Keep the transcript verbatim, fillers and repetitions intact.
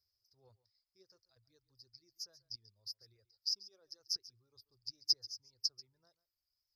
И этот обет будет длиться девяносто лет. В семье родятся и вырастут дети, сменятся времена